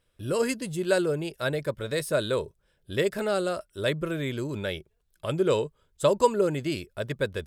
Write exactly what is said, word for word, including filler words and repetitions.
లోహిత్ జిల్లాలోని అనేక ప్రదేశాల్లో లేఖనాల లైబ్రరీలు ఉన్నాయి, అందులో చౌకమ్లోనిది అతిపెద్దది.